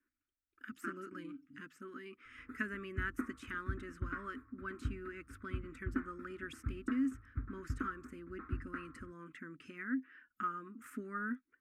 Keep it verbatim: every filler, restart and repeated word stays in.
Absolutely, absolutely. Because I mean, that's the challenge as well. It, once you explained in terms of the later stages, most times they would be going into long-term care um, for